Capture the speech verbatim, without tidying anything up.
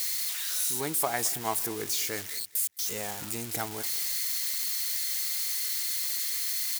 We went for ice cream afterwards, sure. Yeah. It didn't come with.